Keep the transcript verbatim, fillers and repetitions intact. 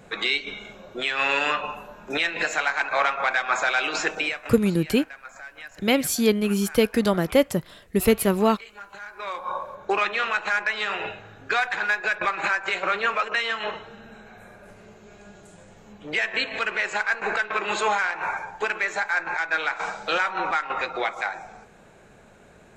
Communauté, même si elle n'existait que dans ma tête, le fait de savoir jadi perbezaan bukan permusuhan, perbezaan adalah lambang kekuatan.